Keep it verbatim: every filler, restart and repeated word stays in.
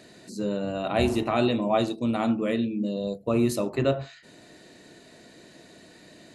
عايز يتعلم او عايز يكون عنده علم كويس او كده،